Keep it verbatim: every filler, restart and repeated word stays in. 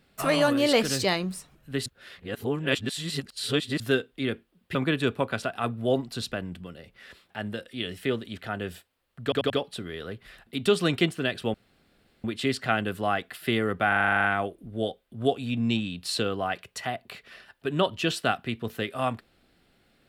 Three oh, on your list, gonna, James. This, yeah, that, you know, I'm going to do a podcast. I, I want to spend money, and that, you know, feel that you've kind of got, got, got to really. It does link into the next one, which is kind of like fear about what what you need. So like tech, but not just that. People think, oh, I'm